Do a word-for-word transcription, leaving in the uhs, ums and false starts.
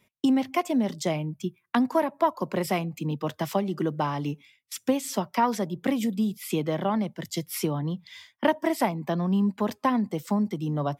I mercati emergenti, ancora poco presenti nei portafogli globali, spesso a causa di pregiudizi ed erronee percezioni, rappresentano un'importante fonte di innovazione